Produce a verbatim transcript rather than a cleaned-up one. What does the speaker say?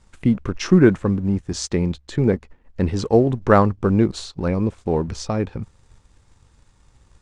feet protruded from beneath his stained tunic, and his old brown burnous lay on the floor beside him.